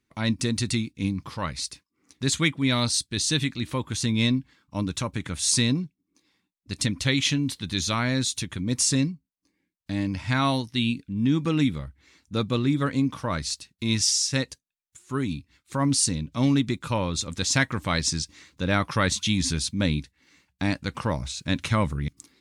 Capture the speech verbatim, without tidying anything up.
identity in Christ. This week we are specifically focusing in on the topic of sin, the temptations, the desires to commit sin, and how the new believer, the believer in Christ, is set free from sin only because of the sacrifices that our Christ Jesus made at the cross, at Calvary.